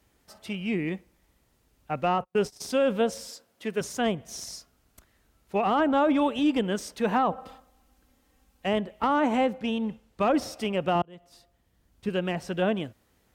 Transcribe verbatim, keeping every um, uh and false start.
to you about this service to the saints. For I know your eagerness to help, and I have been boasting about it to the Macedonians.